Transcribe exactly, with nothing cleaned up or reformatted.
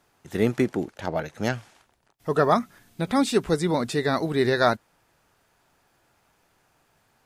သတင်းပေးပို့ထားပါတယ်ခင်ဗျာဟုတ်ကဲ့ပါ၂၀၀၈ဖွဲ့စည်းပုံအခြေခံဥပဒေတွေက